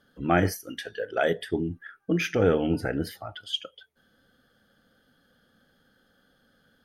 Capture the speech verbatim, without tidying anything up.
meist unter der Leitung und Steuerung seines Vaters statt.